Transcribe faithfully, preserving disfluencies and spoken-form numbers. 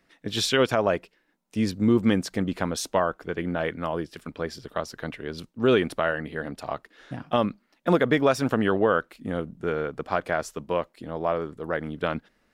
It just shows how like these movements can become a spark that ignite in all these different places across the country. It's really inspiring to hear him talk. Yeah. Um, and look, a big lesson from your work, you know, the the podcast, the book, you know, a lot of the writing you've done,